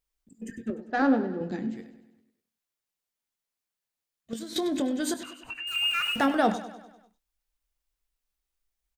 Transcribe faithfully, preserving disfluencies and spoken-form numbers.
就走散了那种感觉。不是送终，就是当不了。